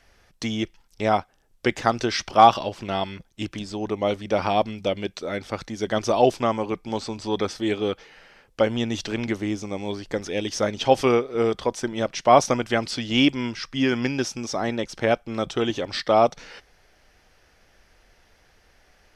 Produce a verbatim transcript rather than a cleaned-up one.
die, ja, bekannte Sprachaufnahmen-Episode mal wieder haben, damit einfach dieser ganze Aufnahmerhythmus und so, das wäre bei mir nicht drin gewesen, da muss ich ganz ehrlich sein. Ich hoffe äh, trotzdem, ihr habt Spaß damit. Wir haben zu jedem Spiel mindestens einen Experten natürlich am Start.